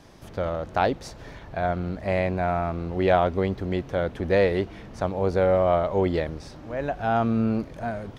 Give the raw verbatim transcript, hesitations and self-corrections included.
types. Um, and um, we are going to meet uh, today some other uh, O E Ms. Well, um, uh,